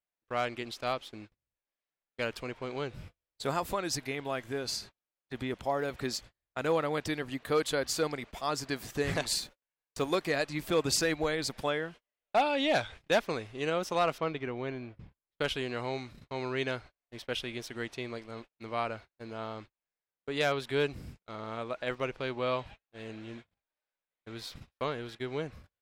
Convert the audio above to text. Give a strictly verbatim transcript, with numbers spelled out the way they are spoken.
pride in getting stops and got a twenty-point win. So how fun is a game like this to be a part of? Because I know when I went to interview Coach, I had so many positive things to look at. Do you feel the same way as a player? Oh, uh, yeah, definitely. You know, it's a lot of fun to get a win, and especially in your home home arena, especially against a great team like Nevada. And um, but, yeah, it was good. Uh, everybody played well, and you know, it was fun. It was a good win.